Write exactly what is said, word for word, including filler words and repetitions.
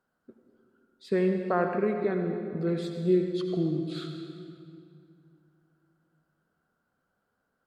Saint Patrick and Westgate Schools.